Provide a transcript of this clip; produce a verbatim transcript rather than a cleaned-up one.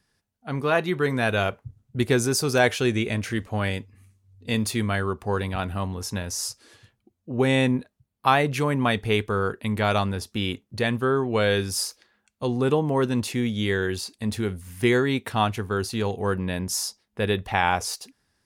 I'm glad you bring that up, because this was actually the entry point into my reporting on homelessness. When I joined my paper and got on this beat, Denver was a little more than two years into a very controversial ordinance that had passed